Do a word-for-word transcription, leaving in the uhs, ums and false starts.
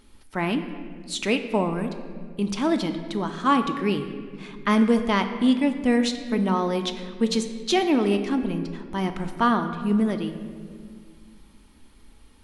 Frank, straightforward, intelligent to a high degree, and with that eager thirst for knowledge which is generally accompanied by a profound humility.